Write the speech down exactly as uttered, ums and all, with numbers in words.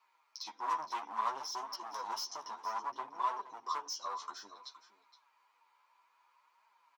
Die Bodendenkmale sind in der Liste der Bodendenkmale in Prinz aufgeführt.